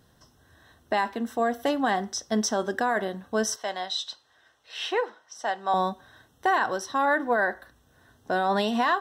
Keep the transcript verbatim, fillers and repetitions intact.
Back and forth they went until the garden was finished. "Phew," said Mole, "that was hard work, but only half